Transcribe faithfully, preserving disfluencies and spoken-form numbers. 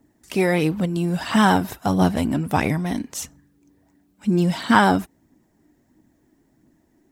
Gary, when you have a loving environment, when you have